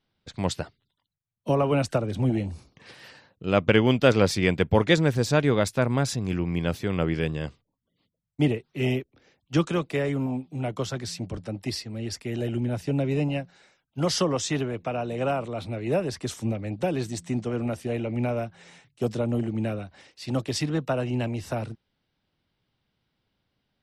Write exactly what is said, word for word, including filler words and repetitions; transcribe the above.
¿Cómo está? Hola, buenas tardes. Muy bien. La pregunta es la siguiente. ¿Por qué es necesario gastar más en iluminación navideña? Mire, eh, yo creo que hay un, una cosa que es importantísima, y es que la iluminación navideña no solo sirve para alegrar las Navidades, que es fundamental, es distinto ver una ciudad iluminada que otra no iluminada, sino que sirve para dinamizar.